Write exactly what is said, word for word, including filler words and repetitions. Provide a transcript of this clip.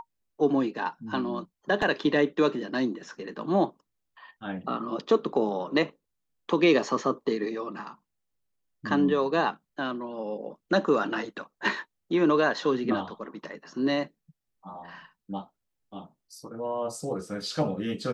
思いが、うん、あのだから嫌いってわけじゃないんですけれども、はい、あのちょっとこうねトゲが刺さっているような感情が、うん、あのなくはないというのが正直なところみたいですね。まあ、あまあ、まあ、それはそうですね。しかも一応